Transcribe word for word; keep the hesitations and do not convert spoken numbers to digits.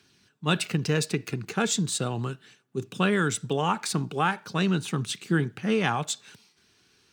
Much contested concussion settlement with players block some black claimants from securing payouts